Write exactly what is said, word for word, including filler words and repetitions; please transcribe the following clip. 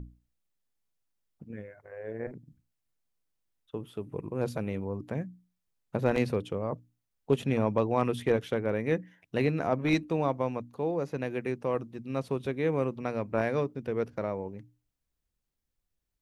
नहीं अरे, शुभ शुभ बोलो, ऐसा नहीं बोलते हैं। ऐसा नहीं सोचो आप। कुछ नहीं हो, भगवान उसकी रक्षा करेंगे। लेकिन अभी तुम आपा मत को ऐसे नेगेटिव थॉट, जितना सोचोगे और उतना घबराएगा उतनी तबीयत खराब होगी।